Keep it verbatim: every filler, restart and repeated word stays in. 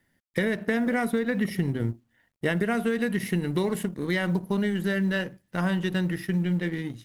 Evet, ben biraz öyle düşündüm. Yani biraz öyle düşündüm. Doğrusu yani bu konu üzerinde daha önceden düşündüğümde bir